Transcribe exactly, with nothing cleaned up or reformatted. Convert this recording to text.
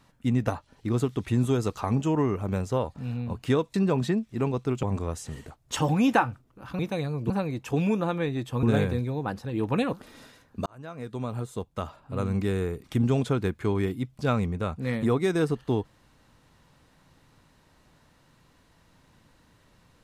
인이다. 이것을 또 빈소에서 강조를 하면서 음. 어, 기업진 정신 이런 것들을 좀 한 것 같습니다. 정의당, 정의당이 항상 항상 조문하면 이제 정의당이 네. 되는 경우가 많잖아요. 이번에는 마냥 애도만 할 수 없다라는 음. 게 김종철 대표의 입장입니다. 네. 여기에 대해서 또